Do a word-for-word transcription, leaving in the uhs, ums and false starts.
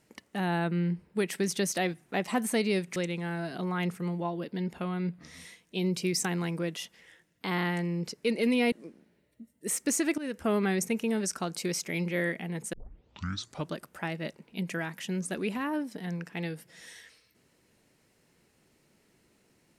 um, which was just, I've I've had this idea of translating a, a line from a Walt Whitman poem into sign language. And in, in the specifically the poem I was thinking of is called To a Stranger, and it's a public-private interactions that we have and kind of